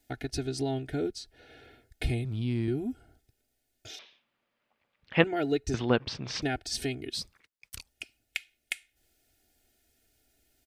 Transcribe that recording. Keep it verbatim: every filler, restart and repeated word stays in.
pockets of his long coats. Can you? Henmar licked his lips and snapped his fingers.